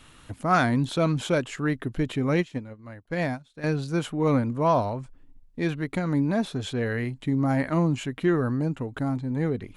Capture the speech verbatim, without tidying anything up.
I find some such recapitulation of my past as this will involve is becoming necessary to my own secure mental continuity.